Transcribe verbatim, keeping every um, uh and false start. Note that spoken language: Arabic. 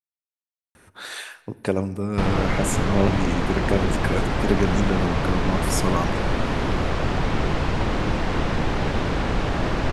والكلام ده حاسس ان هو بي- بيرجع لي ذكريات كتيرة جميلة لما كنا بنقعد في الصالة عندنا.